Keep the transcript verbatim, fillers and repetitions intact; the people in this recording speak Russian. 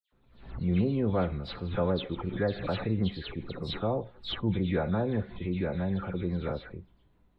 Не менее важно создавать и укреплять посреднический потенциал субрегиональных и региональных организаций.